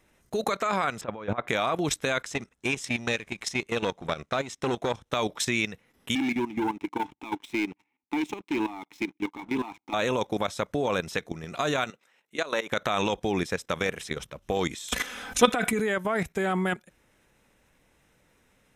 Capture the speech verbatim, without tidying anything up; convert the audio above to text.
Kuka tahansa voi hakea avustajaksi esimerkiksi elokuvan taistelukohtauksiin, kiljunjuontikohtauksiin tai sotilaaksi, joka vilahtaa elokuvassa puolen sekunnin ajan ja leikataan lopullisesta versiosta pois. Sotakirjeen vaihtajamme